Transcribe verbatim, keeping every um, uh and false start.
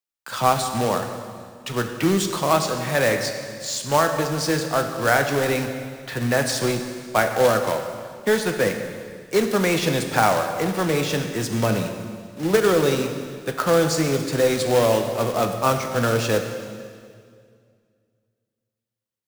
cost more. To reduce costs and headaches, smart businesses are graduating to NetSuite by Oracle. Here's the thing. Information is power. Information is money. Literally, the currency of today's world of, of entrepreneurship